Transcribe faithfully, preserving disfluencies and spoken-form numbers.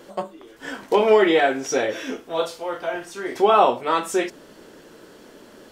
What more do you have to say? What's four times three? Twelve, not six.